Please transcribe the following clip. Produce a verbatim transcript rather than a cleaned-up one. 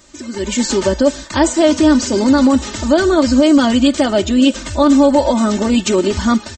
گزارش صحبت‌ها از حیات همسالانمان و موضوعهای مورد توجه آنها و آهنگ‌های جالب هم